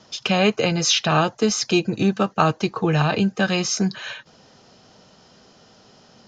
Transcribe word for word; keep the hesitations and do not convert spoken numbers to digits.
Unabhängigkeit eines Staates gegenüber Partikularinteressen